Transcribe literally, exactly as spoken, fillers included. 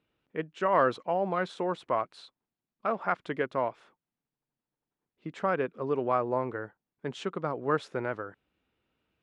It jars all my sore spots. I'll have to get off." He tried it a little while longer, and shook about worse than ever.